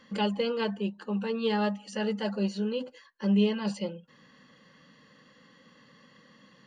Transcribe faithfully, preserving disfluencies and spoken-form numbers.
kalteengatik konpainia bati ezarritako isunik handiena zen.